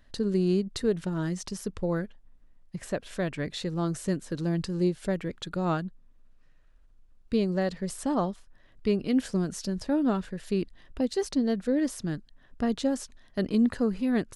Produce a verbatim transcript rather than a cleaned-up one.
To lead, to advise, to support. Except Frederick, she long since had learned to leave Frederick to God. Being led herself, being influenced and thrown off her feet by just an advertisement, by just an incoherent